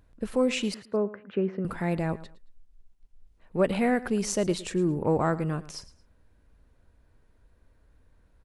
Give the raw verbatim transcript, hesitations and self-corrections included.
Before she spoke, Jason cried out, "What Heracles said is true, O Argonauts.